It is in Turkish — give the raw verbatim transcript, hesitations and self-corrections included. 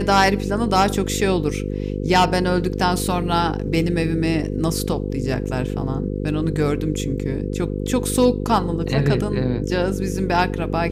dair planı daha çok şey olur. Ya ben öldükten sonra benim evimi nasıl toplayacaklar falan. Ben onu gördüm çünkü. Çok çok soğukkanlılıkla evet, kadıncağız evet. Bizim bir akraba